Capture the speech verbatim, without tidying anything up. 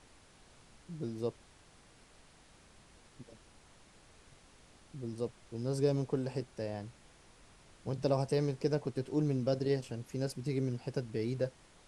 بالظبط. بالظبط، والناس جاية من كل حتة يعني. وانت لو هتعمل كده كنت تقول من بدري، عشان في ناس بتيجي من حتت بعيدة